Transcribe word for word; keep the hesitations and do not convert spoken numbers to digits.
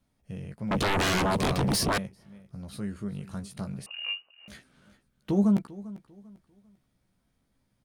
えー、この動画を見ててですね、あのそういう風に感じたんです。動画の